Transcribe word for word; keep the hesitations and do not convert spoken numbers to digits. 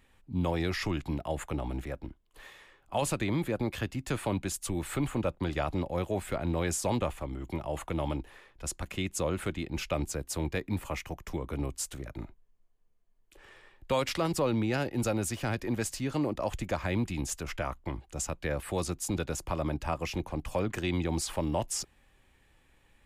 neue Schulden aufgenommen werden. Außerdem werden Kredite von bis zu fünfhundert Milliarden Euro für ein neues Sondervermögen aufgenommen. Das Paket soll für die Instandsetzung der Infrastruktur genutzt werden. Deutschland soll mehr in seine Sicherheit investieren und auch die Geheimdienste stärken. Das hat der Vorsitzende des Parlamentarischen Kontrollgremiums von N O Z